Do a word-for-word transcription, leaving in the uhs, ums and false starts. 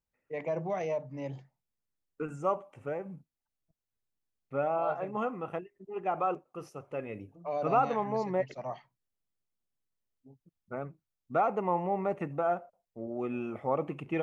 يا جربوع يا ابن ال. بالظبط فاهم. اه فاهم. فالمهم خلينا نرجع بقى للقصه التانيه دي. اه لان فبعد هي ما امهم حمستني ماتت، بصراحه. فاهم، بعد ما امهم ماتت بقى والحوارات الكتيره